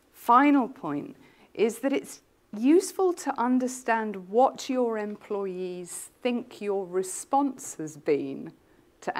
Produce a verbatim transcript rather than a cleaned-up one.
Final point is that it's useful to understand what your employees think your response has been to